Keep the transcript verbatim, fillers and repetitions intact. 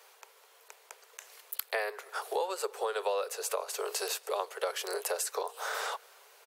And what was the point of all that testosterone um, production in the testicle?